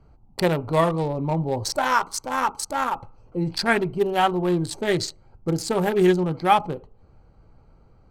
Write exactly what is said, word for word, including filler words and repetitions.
kind of gargle and mumble, stop, stop, stop. And he's trying to get it out of the way of his face, but it's so heavy he doesn't want to drop it.